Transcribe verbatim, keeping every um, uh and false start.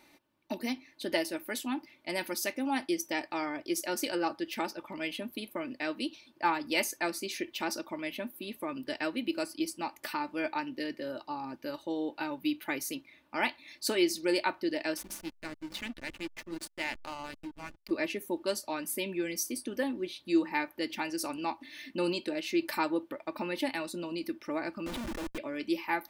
Okay, so that's the first one. And then for second one is that uh, is L C allowed to charge a confirmation fee from L V? Uh, yes, L C should charge a confirmation fee from the L V because it's not covered under the uh the whole L V pricing. Alright, so it's really up to the L C decision to actually choose that uh you want to actually focus on same university student, which you have the chances of not no need to actually cover accommodation and also no need to provide accommodation because we already have